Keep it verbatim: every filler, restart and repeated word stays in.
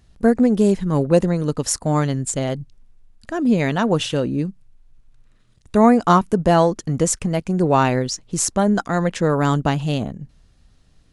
Bergman gave him a withering look of scorn and said, "Come here and I will show you." Throwing off the belt and disconnecting the wires, he spun the armature around by hand.